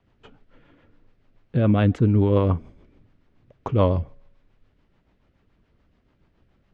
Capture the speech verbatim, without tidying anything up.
Er meinte nur, klar.